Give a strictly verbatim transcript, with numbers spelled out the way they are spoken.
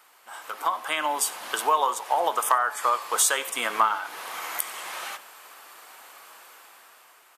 The pump panels, as well as all of the fire truck, with safety in mind.